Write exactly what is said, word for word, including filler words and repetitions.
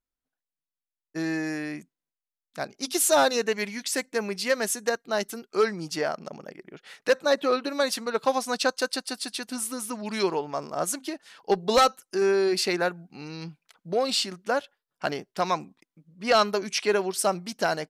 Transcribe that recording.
Ee, yani iki saniyede bir yüksek damage yemesi Death Knight'ın ölmeyeceği anlamına geliyor. Death Knight'ı öldürmen için böyle kafasına çat çat çat çat çat çat hızlı hızlı vuruyor olman lazım ki o blood e, şeyler, bone shield'lar, hani tamam bir anda üç kere vursan bir tane